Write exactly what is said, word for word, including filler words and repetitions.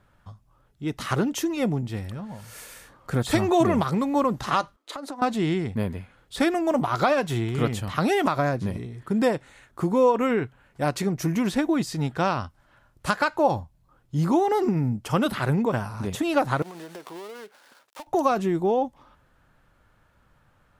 이게 다른 층의 문제예요. 그렇죠. 샌 거를 네. 막는 거는 다 찬성하지. 네네. 새는 거는 막아야지. 그렇죠. 당연히 막아야지. 네. 근데 그거를 야 지금 줄줄 새고 있으니까 다 깎어. 이거는 전혀 다른 거야. 네. 층위가 다른 문제인데 그거를 섞어가지고